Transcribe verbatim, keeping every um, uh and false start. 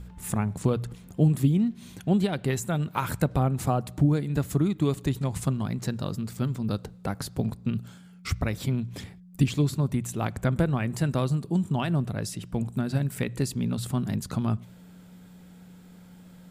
Frankfurt und Wien. Und ja, gestern Achterbahnfahrt pur. In der Früh durfte ich noch von neunzehntausendfünfhundert DAX-Punkten sprechen. Die Schlussnotiz lag dann bei neunzehntausendneununddreißig Punkten, also ein fettes Minus von eins Komma